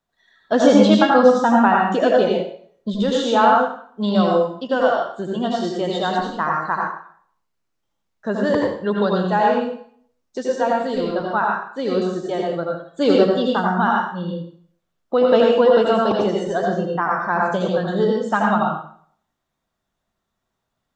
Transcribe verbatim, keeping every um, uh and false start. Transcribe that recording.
而且你去办公室上班，第二点你就需要你有一个指定的时间需要去打卡。可是如果你在就是在自由的话，自由的时间不自由的地方的话，你不会被不会被这么被监视，而且你打卡时间有可能就是上网